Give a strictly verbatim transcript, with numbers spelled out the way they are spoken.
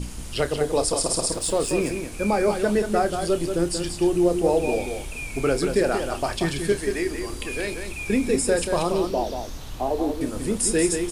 já que a população sassá sozinha é maior que a metade dos habitantes de todo o atual bloco. O Brasil terá, a partir de fevereiro do ano que vem, trinta e sete Parranubal, Aldolfina vinte e seis,